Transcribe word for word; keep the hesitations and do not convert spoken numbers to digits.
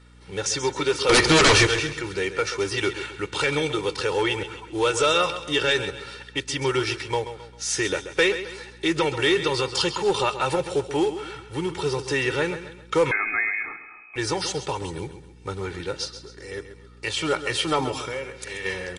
Merci beaucoup d'être avec nous. Alors j'imagine que vous n'avez pas choisi le, le prénom de votre héroïne au hasard. Irène, étymologiquement, c'est la paix. Et d'emblée, dans un très court avant-propos, vous nous présentez Irène comme... Les anges sont parmi nous, Manuel Vilas. Es una, es una mujer... Eh...